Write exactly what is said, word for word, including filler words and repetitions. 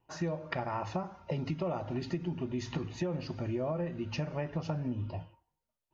Ignazio Carafa è intitolato l'Istituto di Istruzione Superiore di Cerreto Sannita.